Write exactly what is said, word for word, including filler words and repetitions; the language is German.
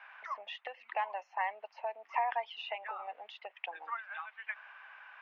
Zum Stift Gandersheim bezeugen zahlreiche Schenkungen und Stiftungen.